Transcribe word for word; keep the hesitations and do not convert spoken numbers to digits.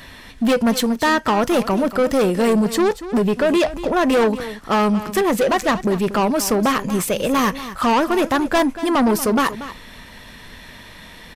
Việc mà chúng ta có thể có một cơ thể gầy một chút, bởi vì cơ địa cũng là điều uh, rất là dễ bắt gặp, bởi vì có một số bạn thì sẽ là khó có thể tăng cân, nhưng mà một số bạn